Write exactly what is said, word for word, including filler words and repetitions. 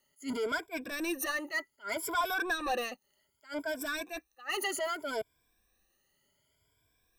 Cinema थिएटरांनी जाणट्याक कांयच वालोर ना मरे, तांकां जाय तें कांयच आसना थंय.